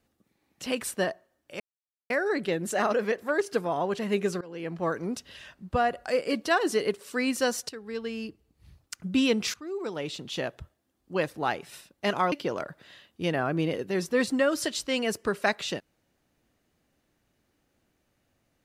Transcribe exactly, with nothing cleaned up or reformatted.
takes the arrogance out of it, first of all, which I think is really important. But it does. It, it frees us to really be in true relationship with life and our particular. You know, I mean, it, there's there's no such thing as perfection.